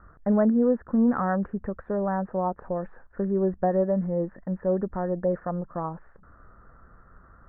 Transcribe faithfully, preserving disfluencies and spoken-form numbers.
And when he was clean armed, he took Sir Launcelot's horse, for he was better than his, and so departed they from the cross.